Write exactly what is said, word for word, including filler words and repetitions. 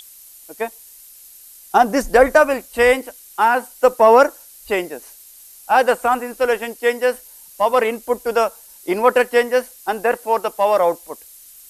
Okay, and this delta will change as the power changes. As the sun's insolation changes, power input to the inverter changes, and therefore the power output.